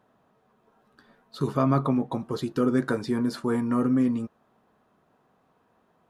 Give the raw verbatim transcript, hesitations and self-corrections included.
Su fama como compositor de canciones fue enorme en Inglaterra.